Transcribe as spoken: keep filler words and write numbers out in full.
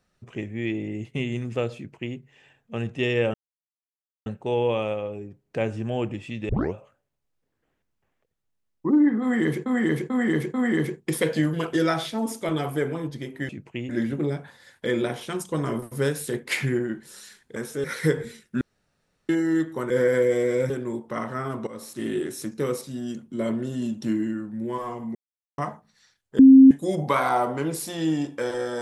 prévu et, et il nous a surpris. On était encore euh, quasiment au-dessus des... Oui, oui, oui, oui, oui, oui, effectivement. Et la chance qu'on avait, moi, je dirais que surpris. Le jour-là, euh, la chance qu'on avait, c'est que euh, c'est le- qu'on euh, nos parents, bon, c'est- c'était aussi l'ami de moi, moi. Du coup, bah, même si euh,